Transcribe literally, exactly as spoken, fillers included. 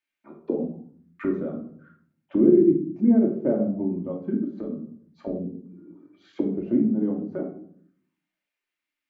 procent. Då är det ytterligare femhundratusen som, som försvinner i omsättning.